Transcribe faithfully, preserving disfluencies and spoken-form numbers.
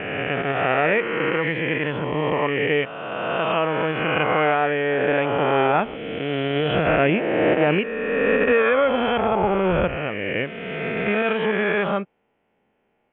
Ahí, y a mí te debo de confesar que tampoco me gusta.